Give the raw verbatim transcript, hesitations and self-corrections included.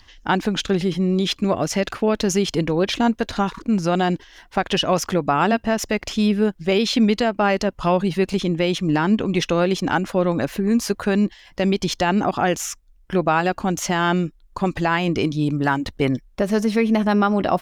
Anführungsstrichen nicht nur aus Headquarter-Sicht in Deutschland betrachten, sondern faktisch aus globaler Perspektive. Welche Mitarbeiter brauche ich wirklich in welchem Land, um die steuerlichen Anforderungen erfüllen zu können, damit ich dann auch als globaler Konzern compliant in jedem Land bin? Das hört sich wirklich nach einer Mammutaufgabe